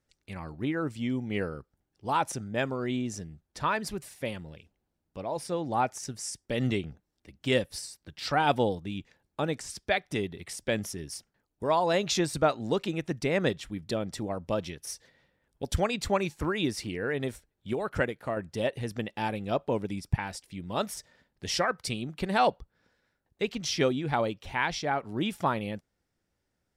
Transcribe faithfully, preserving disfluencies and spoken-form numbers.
in our rear view mirror. Lots of memories and times with family, but also lots of spending, the gifts, the travel, the unexpected expenses. We're all anxious about looking at the damage we've done to our budgets. Well, twenty twenty-three is here, and if your credit card debt has been adding up over these past few months, the Sharp team can help. They can show you how a cash-out refinance